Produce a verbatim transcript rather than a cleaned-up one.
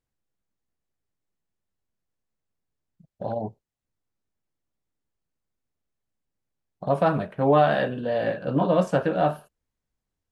اه اه فاهمك. هو ال- النقطة بس هتبقى